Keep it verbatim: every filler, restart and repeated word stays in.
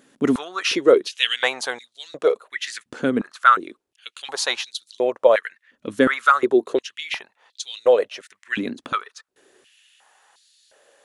But of all that she wrote, there remains only one book which is of permanent value, her Conversations with Lord Byron, a very valuable contribution to our knowledge of the brilliant poet.